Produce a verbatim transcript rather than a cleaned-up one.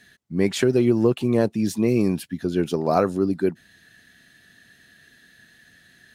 make sure that you're looking at these names because there's a lot of really good